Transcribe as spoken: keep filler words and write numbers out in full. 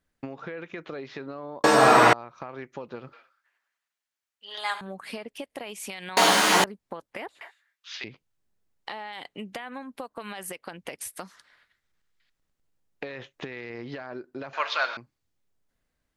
Mujer que traicionó a Harry Potter. ¿La mujer que traicionó a Harry Potter? Sí. Uh, dame un poco más de contexto. Este, ya, la forzaron.